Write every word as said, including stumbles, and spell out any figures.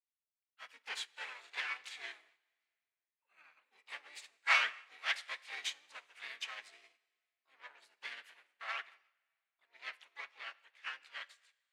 I think this boils down to, uh, at least in part, the expectations of the franchisee. What was the benefit of the bargain? And we have to look at the context